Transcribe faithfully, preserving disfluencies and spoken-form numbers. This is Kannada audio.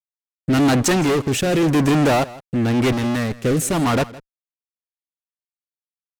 ನನ್ನ ಅಜ್ಜಂಗೆ ಹುಷಾರಿಲ್ದಿದ್ರಿಂದ ನಂಗೆ ನಿನ್ನೆ ಕೆಲಸ ಮಾಡಕ್